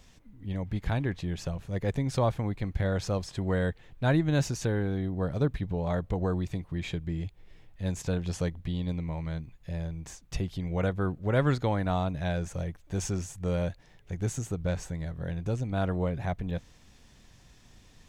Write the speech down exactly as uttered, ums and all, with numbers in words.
you know, be kinder to yourself. Like, I think so often we compare ourselves to where, not even necessarily where other people are, but where we think we should be, instead of just like being in the moment and taking whatever, whatever's going on as like, this is the, like, this is the best thing ever. And it doesn't matter what happened yet.